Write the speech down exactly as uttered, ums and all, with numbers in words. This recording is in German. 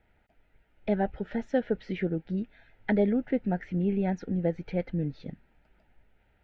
Er war Professor für Psychologie an der Ludwig-Maximilians-Universität München.